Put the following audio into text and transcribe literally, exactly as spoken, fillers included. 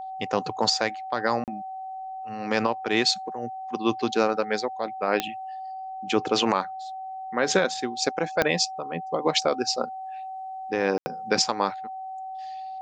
Então tu consegue pagar um, um menor preço por um produto de, da mesma qualidade de outras marcas. Mas é, se, se é preferência também, tu vai gostar dessa, de, dessa marca.